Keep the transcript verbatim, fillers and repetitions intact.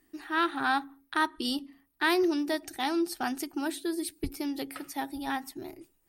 Haha, Abi, einhundertdreiundzwanzig möchte sich bitte im Sekretariat melden.